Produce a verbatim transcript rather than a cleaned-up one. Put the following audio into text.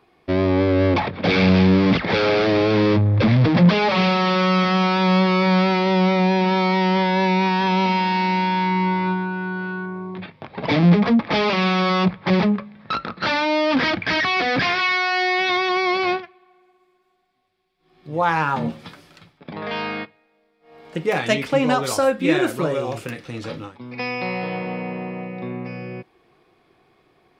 Wow. They, yeah, they clean up so beautifully. Yeah, roll it off and it cleans up nice.